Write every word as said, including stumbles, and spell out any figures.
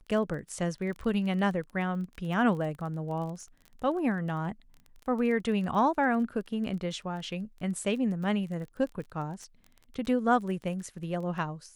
Gilbert says we are putting another ground piano leg on the walls, but we are not, for we are doing all of our own cooking and dishwashing and saving the money that a cook would cost to do lovely things for the Yellow House.